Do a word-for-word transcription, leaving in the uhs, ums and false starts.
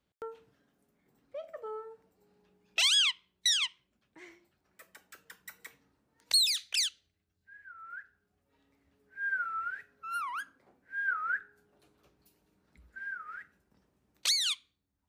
Peekaboo.